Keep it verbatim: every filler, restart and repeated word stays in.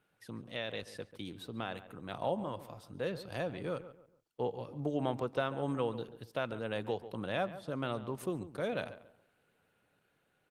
liksom är receptiv så märker de, ja men vad fasen, det är så här vi gör. Och, och bor man på ett område, ett ställe där det är gott om räv, så jag menar, då funkar ju det.